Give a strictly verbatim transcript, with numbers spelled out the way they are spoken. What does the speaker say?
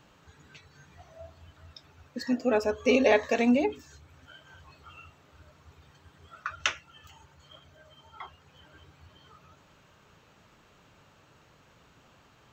इसमें थोड़ा सा तेल ऐड करेंगे।